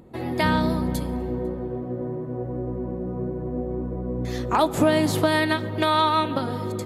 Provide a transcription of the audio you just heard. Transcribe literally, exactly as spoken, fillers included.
I'll praise when I'm numbered.